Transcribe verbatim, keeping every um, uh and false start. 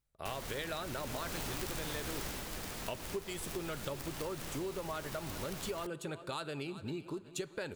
ఆ వేళ నా మాట ఎందుకు వినలేదు? అప్పు తీసుకున్న డబ్బుతో జూదం ఆడటం మంచి ఆలోచన కాదని నీకు చెప్పాను.